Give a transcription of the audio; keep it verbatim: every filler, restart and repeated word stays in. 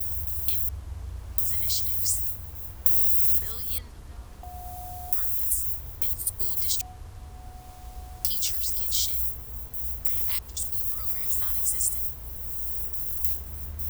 in those initiatives. Million apartments and school district teachers get shit. After school programs non-existent.